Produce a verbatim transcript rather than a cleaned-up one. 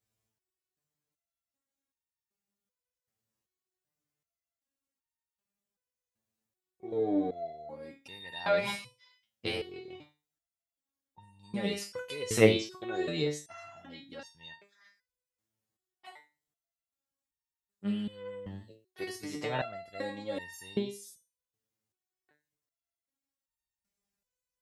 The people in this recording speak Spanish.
Uy, qué grave. Eh, un niño de... ¿Por qué de seis? ¿Por qué no de diez? Ay, Dios mío. Mm, pero es que si tengo la mentalidad de un niño de seis,